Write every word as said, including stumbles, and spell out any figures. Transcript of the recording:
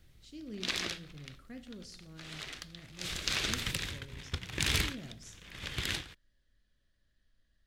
She leaves me with an incredulous smile, and that makes it face. Yes.